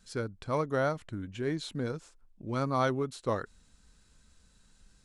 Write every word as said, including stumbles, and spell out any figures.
said telegraph to J. Smith when I would start.